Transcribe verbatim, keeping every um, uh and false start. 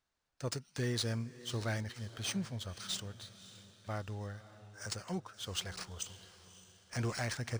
dat het D S M zo weinig in het pensioenfonds had gestort, waardoor het er ook zo slecht voor stond. En door eigenlijk het